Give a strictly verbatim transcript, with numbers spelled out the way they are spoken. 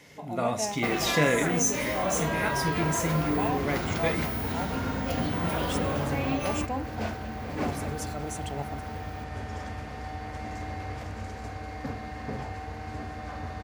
last year's shows, so perhaps we've been seeing you already, but...